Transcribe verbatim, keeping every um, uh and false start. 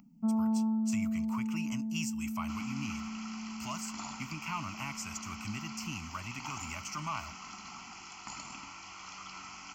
experts, so you can quickly and easily find what you need. Plus, you can count on access to a committed team ready to go the extra mile